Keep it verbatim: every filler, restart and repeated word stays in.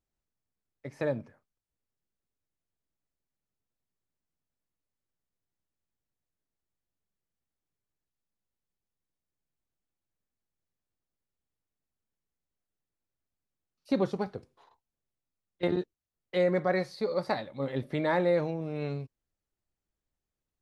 Excelente. Sí, por supuesto. El, eh, me pareció, o sea, el, bueno, el final es un...